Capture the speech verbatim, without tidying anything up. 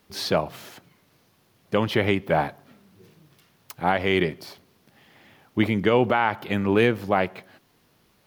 self. Don't you hate that? I hate it. We can go back and live like